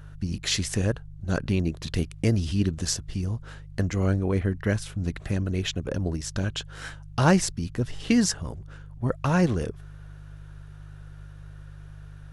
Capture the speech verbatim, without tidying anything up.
"Speak," she said, not deigning to take any heed of this appeal, and drawing away her dress from the contamination of Emily's touch. "I speak of his home, where I live."